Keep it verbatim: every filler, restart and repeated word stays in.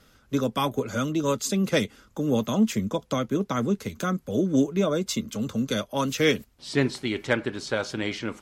呢個包括響呢個星期共和黨全國代表大會期間保護呢一位前總統嘅安全。Since the attempted assassination of